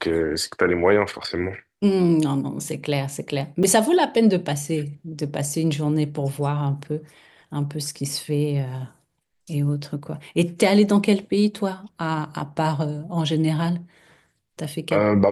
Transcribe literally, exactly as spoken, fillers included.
que c'est que t'as les moyens, forcément. Hmm, non, non, c'est clair, c'est clair. Mais ça vaut la peine de passer, de passer une journée pour voir un peu, un peu ce qui se fait euh, et autres, quoi. Et t'es allé dans quel pays, toi, à, à part euh, en général? T'as fait quel... Euh, bah,